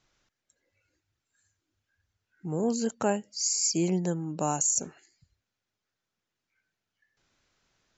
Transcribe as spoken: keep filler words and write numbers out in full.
музыка с сильным басом